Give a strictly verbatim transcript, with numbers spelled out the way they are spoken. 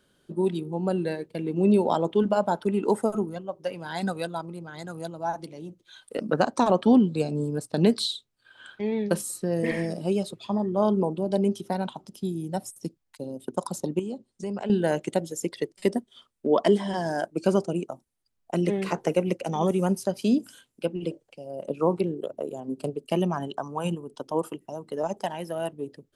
جولي وهم اللي كلموني وعلى طول بقى بعتوا لي الاوفر، ويلا ابدأي معانا ويلا اعملي معانا ويلا بعد العيد. بدأت على طول يعني ما استنيتش. امم بس آه، هي سبحان الله الموضوع ده ان انت فعلا حطيتي نفسك في طاقة سلبية زي ما قال كتاب ذا سيكريت كده، وقالها بكذا طريقة. قال لك امم حتى جاب لك، انا عمري ما انسى فيه، جاب لك آه، الراجل يعني كان بيتكلم عن الاموال والتطور في الحياة وكده، واحد كان عايز يغير بيته